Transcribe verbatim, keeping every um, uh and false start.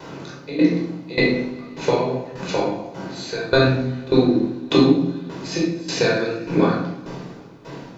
eight eight four four seven two two six seven one.